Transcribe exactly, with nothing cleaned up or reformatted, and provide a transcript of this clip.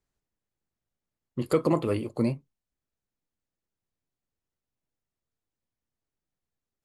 みっかかん待てばいいよくね？